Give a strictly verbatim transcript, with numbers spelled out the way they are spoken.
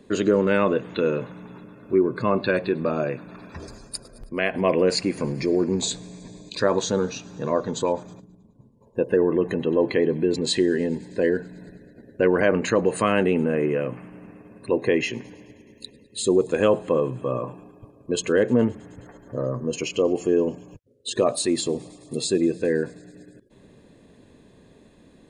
Years ago now that uh, we were contacted by Matt Modeleski from Jordan's Travel Centers in Arkansas that they were looking to locate a business here in Thayer. They were having trouble finding a uh, location. So with the help of uh, Mister Ekman, uh, Mister Stubblefield, Scott Cecil, the city of Thayer,